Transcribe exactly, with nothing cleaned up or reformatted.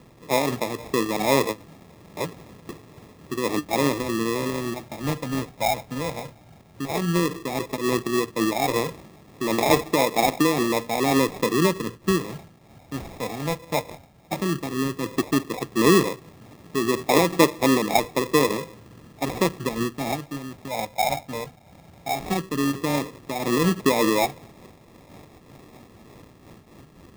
और बहुत से जराए हैं जो हमारे यहाँ लोगों ने पहले कभी इफ्तार किए हैं, आज भी इफ्तार करने के लिए तैयार है। नमाज के औकात में अल्लाह ताला ने सहूलत रखी है, इस सहूलत को खत्म करने का किसी को हक नहीं है। तो जो पाँच वक्त हम नमाज पढ़ते हैं, हर शख्स जानता है कि उनके औकात में ऐसा तरीका इख्तियार नहीं किया गया